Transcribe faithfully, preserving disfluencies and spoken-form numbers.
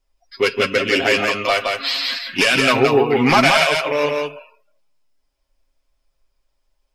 شوية نبه لهاي النقطة، لأنه المرأة الأخرى